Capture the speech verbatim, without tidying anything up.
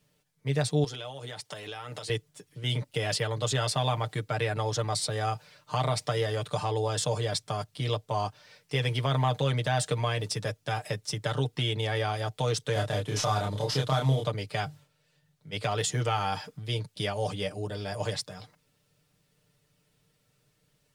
Mitäs uusille ohjastajille antaisit vinkkejä? Siellä on tosiaan salamakypäriä nousemassa ja harrastajia, jotka haluaisi ohjastaa kilpaa. Tietenkin varmaan toi, mitä äsken mainitsit, että, että sitä rutiinia ja, ja toistoja täytyy saada, mutta onko jotain muuta, mikä, mikä olisi hyvää vinkkiä ohje uudelle ohjastajalle?